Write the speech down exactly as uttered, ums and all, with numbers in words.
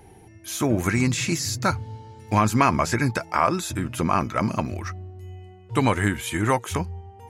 sover i en kista och hans mamma ser inte alls ut som andra mammor. De har husdjur också.